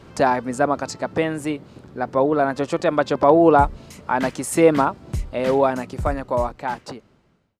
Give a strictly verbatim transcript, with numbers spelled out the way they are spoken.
amezama katika penzi la Paula, na chochote ambacho Paula anakisema huwa e, anakifanya kwa wakati.